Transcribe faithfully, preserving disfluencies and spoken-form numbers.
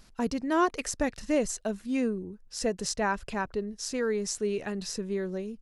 "I did not expect this of you," said the staff captain seriously and severely.